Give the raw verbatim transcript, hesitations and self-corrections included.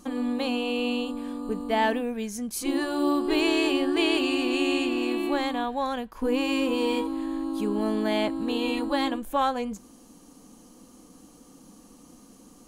on me without a reason to believe. When I wanna quit, you won't let me. When I'm falling